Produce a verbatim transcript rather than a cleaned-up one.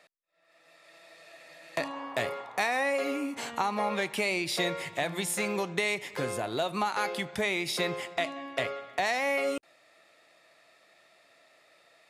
Hey, I'm on vacation every single day, cause I love my occupation. Ay, ay, ay.